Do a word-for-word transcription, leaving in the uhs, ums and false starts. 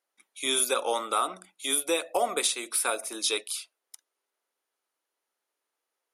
yüzde ondan yüzde on beşe yükseltilecek.